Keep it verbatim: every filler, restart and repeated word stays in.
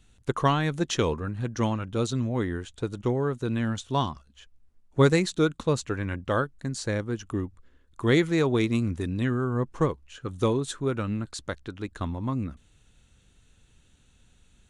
The cry of the children had drawn a dozen warriors to the door of the nearest lodge, where they stood clustered in a dark and savage group, gravely awaiting the nearer approach of those who had unexpectedly come among them.